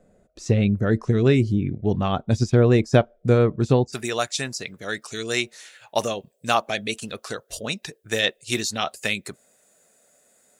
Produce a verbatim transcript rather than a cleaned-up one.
saying very clearly he will not necessarily accept the results of the election, saying very clearly, although not by making a clear point, that he does not think